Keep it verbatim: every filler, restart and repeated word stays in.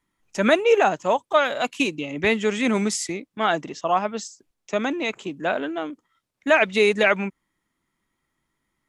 تمني لا، توقع أكيد يعني بين جورجينيو وميسي ما أدري صراحة، بس تمني أكيد لا، لأنه لاعب جيد لاعب مم...